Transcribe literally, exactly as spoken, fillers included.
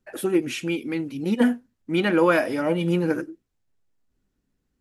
سوري، مش مي مندي، مينا. مينا اللي هو يراني مينا ده.